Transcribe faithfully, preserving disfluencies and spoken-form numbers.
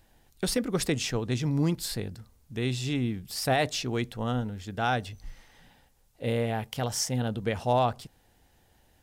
Eu sempre gostei de show, desde muito cedo. Desde sete, oito anos de idade. É aquela cena do berroque.